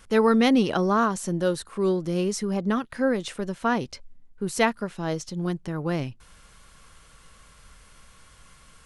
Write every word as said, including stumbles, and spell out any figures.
There were many, alas, in those cruel days who had not courage for the fight, who sacrificed and went their way.